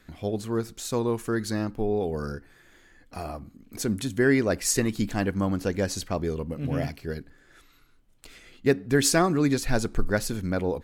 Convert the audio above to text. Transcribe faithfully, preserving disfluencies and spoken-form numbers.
Holdsworth solo, for example, or um, some just very like cynic-y kind of moments, I guess is probably a little bit more mm-hmm. accurate. Yet their sound really just has a progressive metal